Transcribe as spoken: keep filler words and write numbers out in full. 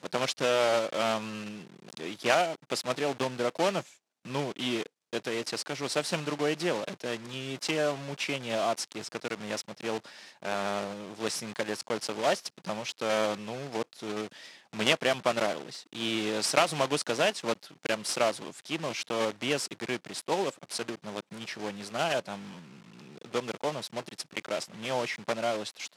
Потому что эм, я посмотрел «Дом драконов», ну и это, я тебе скажу, совсем другое дело. Это не те мучения адские, с которыми я смотрел э, «Властелин колец. Кольца власти», потому что, ну вот, э, мне прям понравилось. И сразу могу сказать, вот прям сразу вкину, что без «Игры престолов», абсолютно вот ничего не зная, там, «Дом драконов» смотрится прекрасно. Мне очень понравилось, что